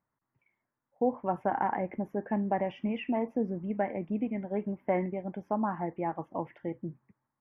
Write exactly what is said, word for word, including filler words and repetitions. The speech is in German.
Hochwasserereignisse können bei der Schneeschmelze sowie bei ergiebigen Regenfällen während des Sommerhalbjahres auftreten.